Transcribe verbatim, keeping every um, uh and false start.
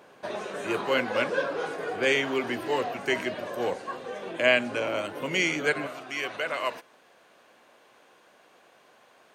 the appointment, they will be forced to take it to court. And uh, for me, that would be a better option.